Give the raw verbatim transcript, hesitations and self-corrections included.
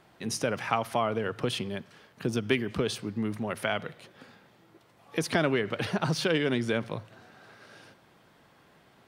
instead of how far they were pushing it, because a bigger push would move more fabric. It's kind of weird, but I'll show you an example.